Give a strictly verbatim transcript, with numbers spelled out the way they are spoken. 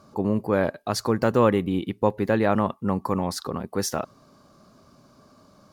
comunque ascoltatori di hip hop italiano non conoscono, e questa